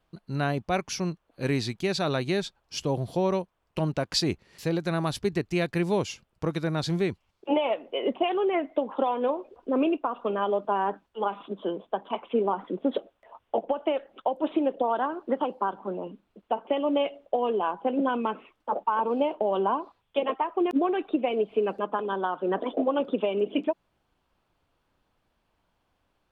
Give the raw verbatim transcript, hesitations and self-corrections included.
να υπάρξουν ριζικές αλλαγές στον χώρο των ταξί. Θέλετε να μας πείτε τι ακριβώς πρόκειται να συμβεί? Ναι, θέλουν τον χρόνο να μην υπάρχουν άλλο τα licenses, τα taxi licenses. Οπότε, όπως είναι τώρα, δεν θα υπάρχουν. Τα θέλουν όλα. Θέλουν να μας τα πάρουν όλα και να τα έχουν μόνο η κυβέρνηση να, να τα αναλάβει. Να τα έχει μόνο η κυβέρνηση.